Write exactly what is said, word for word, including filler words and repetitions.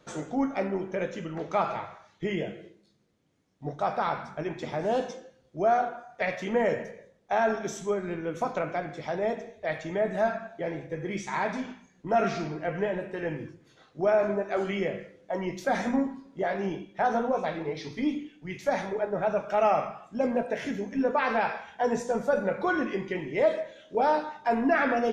نقول أنه تراتيب المقاطعة هي مقاطعة الامتحانات واعتماد الفترة نتاع الامتحانات اعتمادها يعني تدريس عادي. نرجو من أبنائنا التلاميذ ومن الأولياء أن يتفهموا يعني هذا الوضع اللي نعيش فيه، ويتفهموا أن هذا القرار لم نتخذه إلا بعد أن استنفذنا كل الإمكانيات، وأن نعمل